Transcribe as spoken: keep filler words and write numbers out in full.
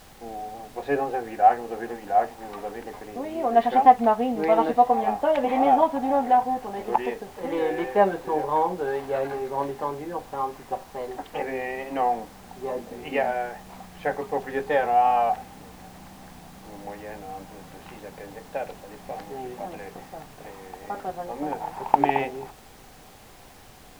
C'est dans un village, vous avez le village, vous avez les télévisions. Oui, on a cherché Sainte-Marie, oui, pendant je ne sais pas combien de temps, il y avait des maisons tout du long de la route, on était les, les, les fermes sont grandes, il y a une grande étendue, enfin un petit parcelle. Eh bien, non, il y, a, il y a, chaque propriétaire a en moyenne de six à quinze hectares, ça dépend, oui, pas, oui, très, très, pas très fameux. Mais